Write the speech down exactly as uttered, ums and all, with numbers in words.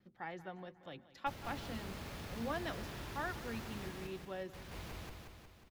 surprise them with like tough questions. And one that was heartbreaking to read was